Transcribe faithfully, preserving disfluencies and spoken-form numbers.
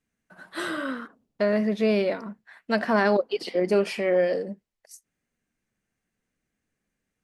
原来是这样，那看来我一直就是